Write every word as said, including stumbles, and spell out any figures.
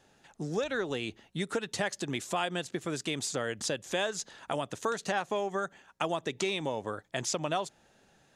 Literally, you could have texted me five minutes before this game started, said, Fez, I want the first half over, I want the game over, and someone else